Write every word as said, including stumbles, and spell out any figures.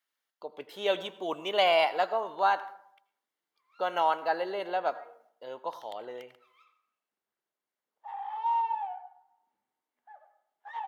ก็ไปเที่ยวญี่ปุ่นนี่แหละแล้วก็แบบว่าก็นอนกันเล่นๆแล้วแบบเออก็ขอเลย